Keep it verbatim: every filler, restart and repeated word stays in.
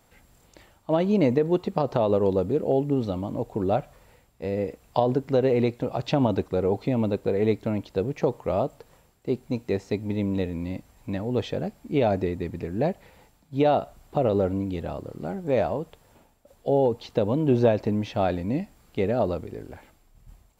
Ama yine de bu tip hatalar olabilir. Olduğu zaman okurlar e, aldıkları elektron açamadıkları, okuyamadıkları elektronik kitabı çok rahat teknik destek birimlerine ulaşarak iade edebilirler. Ya paralarını geri alırlar veyahut o kitabın düzeltilmiş halini geri alabilirler.